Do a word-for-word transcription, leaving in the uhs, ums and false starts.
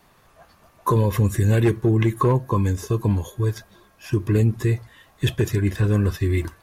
Como funcionario público comenzó como juez suplente especializado en lo civil.